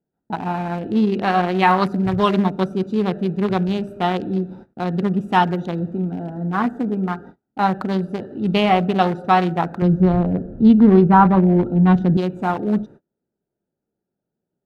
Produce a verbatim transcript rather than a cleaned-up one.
I ja osobno volimo posjećivati druga mjesta i drugi sadržaj u tim naseljima. Kroz, ideja je bila u stvari da kroz igru i zabavu naša djeca uče